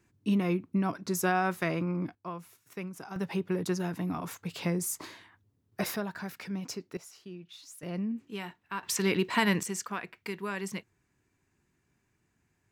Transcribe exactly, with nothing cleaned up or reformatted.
you know, not deserving of things that other people are deserving of, because I feel like I've committed this huge sin. Yeah, absolutely. Penance is quite a good word, isn't it?